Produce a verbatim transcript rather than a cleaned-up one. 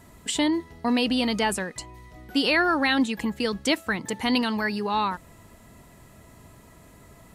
ocean, or maybe in a desert. The air around you can feel different depending on where you are.